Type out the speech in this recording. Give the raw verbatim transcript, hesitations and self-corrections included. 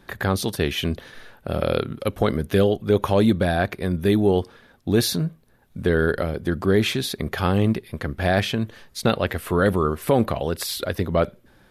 consultation uh, appointment. They'll they'll call you back and they will listen. They're uh, they're gracious and kind and compassionate. It's not like a forever phone call. It's I think about